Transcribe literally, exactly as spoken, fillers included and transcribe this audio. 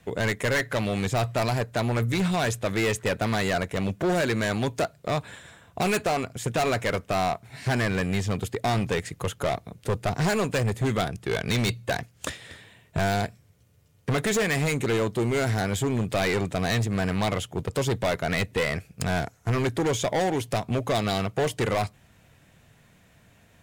eli rekkamummi saattaa lähettää mulle vihaista viestiä tämän jälkeen mun puhelimeen, mutta äh, annetaan se tällä kertaa hänelle niin sanotusti anteeksi, koska tota, hän on tehnyt hyvän työn, nimittäin. Äh, Tämä kyseinen henkilö joutui myöhään sunnuntai-iltana ensimmäinen marraskuuta tosipaikan eteen. Hän oli tulossa Oulusta mukanaan postirahti